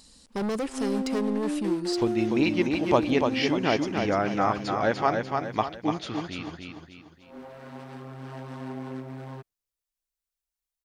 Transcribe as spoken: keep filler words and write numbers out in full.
Von den Medien propagierten Schönheitsidealen nachzueifern, macht unzufrieden.